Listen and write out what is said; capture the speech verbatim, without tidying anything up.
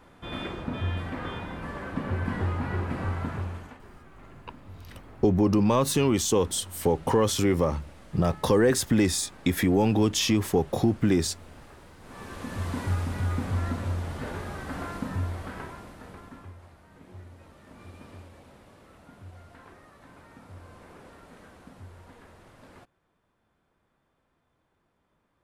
Obodo Mountain Resort for Cross River na correct place if you wan go chill for cool place.